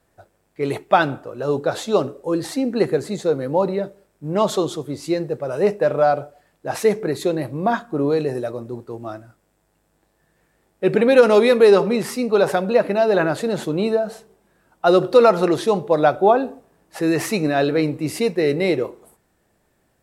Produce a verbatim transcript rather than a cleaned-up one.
que el espanto, la educación o el simple ejercicio de memoria no son suficientes para desterrar las expresiones más crueles de la conducta humana. El primero de noviembre de dos mil cinco, la Asamblea General de las Naciones Unidas adoptó la resolución por la cual se designa el veintisiete de enero